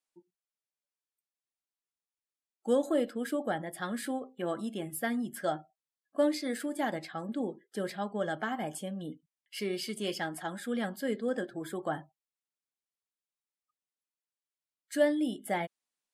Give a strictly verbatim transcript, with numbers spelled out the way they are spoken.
国会图书馆的藏书有 一点三亿册，光是书架的长度就超过了八百千米，是世界上藏书量最多的图书馆。专利在